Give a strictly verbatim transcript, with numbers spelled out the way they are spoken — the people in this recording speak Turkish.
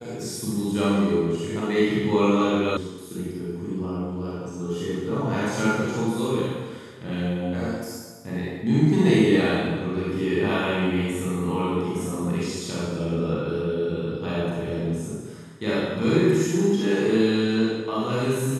su bulacağım diye uğraşıyor. Yani belki bu aralar biraz sürekli kuyular, bular, kızlar şey yapıyor ama hayat şartları çok zor ya. Ee, evet. Yani mümkün değil yani buradaki herhangi bir insanın oradaki insanla eşit şartlarda e, hayata gelmesi. Ya böyle düşününce e, adaletsiz